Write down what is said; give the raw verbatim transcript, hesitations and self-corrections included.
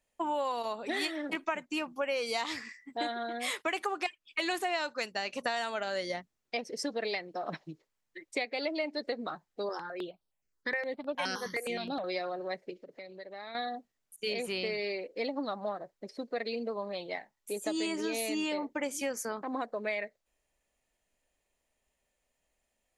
como, y él partió por ella. Ajá. Pero es como que él no se había dado cuenta de que estaba enamorado de ella. Es súper lento. Si aquel es lento, este es más todavía. Pero no sé por qué ah, nunca ha tenido sí. novia o algo así, porque en verdad sí, este, sí. él es un amor, es súper lindo con ella. Y está sí, pendiente. Eso sí, es un precioso. Vamos a comer.